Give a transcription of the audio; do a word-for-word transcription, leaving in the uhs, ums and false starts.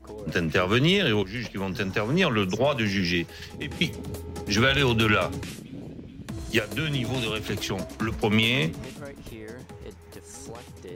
intervenir et aux juges qui vont intervenir le droit de juger. Et puis, je vais aller au-delà. Il y a deux niveaux de réflexion. Le premier,